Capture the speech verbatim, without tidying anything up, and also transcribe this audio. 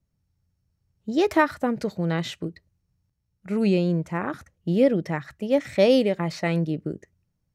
یه تختم تو خونش بود. روی این تخت یه رو تختی خیلی قشنگی بود.